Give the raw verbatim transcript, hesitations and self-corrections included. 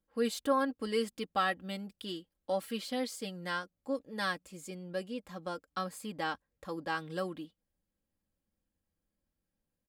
ꯍ꯭ꯌꯨꯁ꯭ꯇꯟ police ꯗꯤꯄꯥꯔꯠꯃꯦꯟꯠꯀꯤ ꯑꯣꯐꯤꯁꯔꯁꯤꯡꯅ ꯀꯨꯞꯅ ꯊꯤꯖꯤꯟꯕꯒꯤ ꯊꯕꯛ ꯑꯁꯤꯗ ꯊꯧꯗꯥꯡ ꯂꯧꯔꯤ꯫